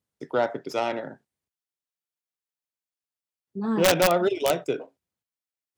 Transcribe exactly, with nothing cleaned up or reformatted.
the graphic designer. Nice. Yeah, no, I really liked it.